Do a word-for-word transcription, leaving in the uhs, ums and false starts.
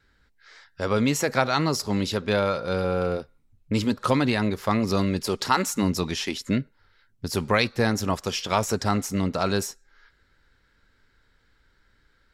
Ja, bei mir ist ja gerade andersrum. Ich habe ja äh, nicht mit Comedy angefangen, sondern mit so Tanzen und so Geschichten. Mit so Breakdance und auf der Straße tanzen und alles.